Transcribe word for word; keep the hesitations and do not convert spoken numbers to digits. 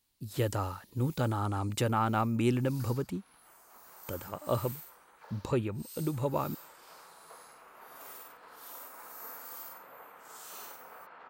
यदा नूतनानां जनानां मेलनं भवति तदा अहं भयम् अनुभवामि।